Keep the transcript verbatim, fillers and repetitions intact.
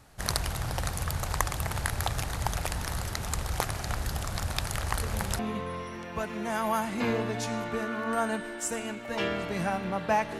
But now I hear that you've been running, saying things behind my back.